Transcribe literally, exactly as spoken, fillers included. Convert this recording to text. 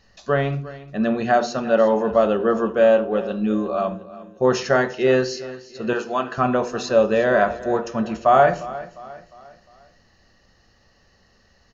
spring, and then we have some that are over by the riverbed where the new um, horse track is. So there's one condo for sale there at four twenty-five.